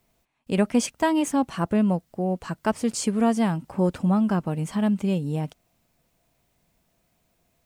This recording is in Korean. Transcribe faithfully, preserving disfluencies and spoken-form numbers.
이렇게 식당에서 밥을 먹고 밥값을 지불하지 않고 도망가버린 사람들의 이야기.